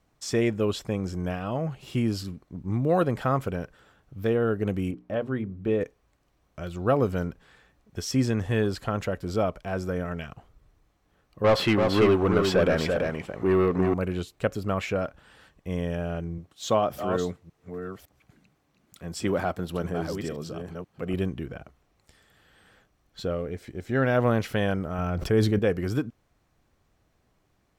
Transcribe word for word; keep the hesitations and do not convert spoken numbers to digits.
say those things now, he's more than confident they're going to be every bit as relevant the season his contract is up as they are now. Or else he or else really he wouldn't really have said, anything. said anything. We, would, we might have just kept his mouth shut and saw it through We're, and see what happens when his deal is up. Nope. But he didn't do that. So if if you're an Avalanche fan, uh, today's a good day because th-